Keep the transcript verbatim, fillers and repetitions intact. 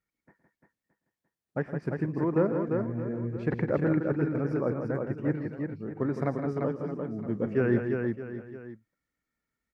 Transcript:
ايفون ستاشر برو ده آه، شركة ابل بدأت تنزل ايفونات كتير، كل سنة بتنزل ايفون وبيبقى فيه عيب.